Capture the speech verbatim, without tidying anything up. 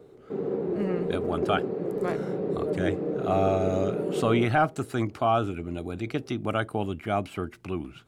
mm-hmm. at one time. Right. Okay. Uh, so you have to think positive in that way. They get the what I call the job search blues.